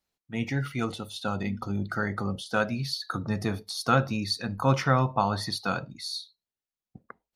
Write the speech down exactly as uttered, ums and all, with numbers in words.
Major fields of study include curriculum studies, cognitive studies, and cultural policy studies.